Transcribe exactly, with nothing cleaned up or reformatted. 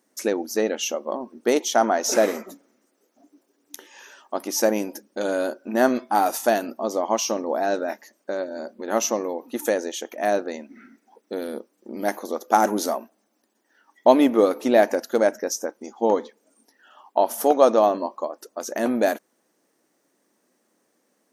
Szleuk Zéra Sava, Bét Sámály szerint, aki szerint ö, nem áll fenn az a hasonló elvek, ö, vagy hasonló kifejezések elvén ö, meghozott párhuzam, amiből ki lehetett következtetni, hogy a fogadalmakat az ember